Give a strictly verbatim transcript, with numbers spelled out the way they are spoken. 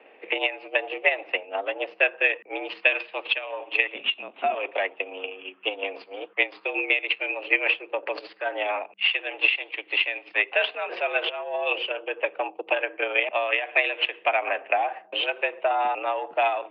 Pieniędzy będzie więcej, no ale niestety ministerstwo chciało udzielić no, cały kraj tymi pieniędzmi, więc tu mieliśmy możliwość tylko pozyskania siedemdziesiąt tysięcy. Też nam zależało, żeby te komputery były o jak najlepszych parametrach, żeby ta nauka